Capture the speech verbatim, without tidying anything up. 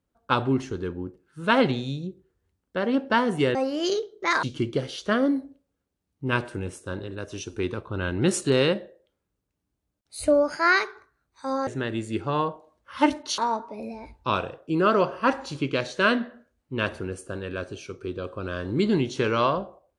قبول شده بود، ولی برای بعضی از چی که گشتن نتونستن علتش رو پیدا کنن، مثل شوخک ها از مریضی ها هرچی آبله. آره اینا رو هرچی که گشتن نتونستن علتش رو پیدا کنن. میدونی چرا؟